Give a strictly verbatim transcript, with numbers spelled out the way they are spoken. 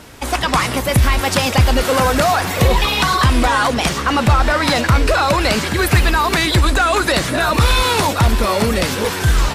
Take a rhyme, cause it's time for change like a nickel or a north. I'm Roman, I'm a barbarian, I'm Conan. You was sleeping on me, you was dozing. Now move, I'm Conan.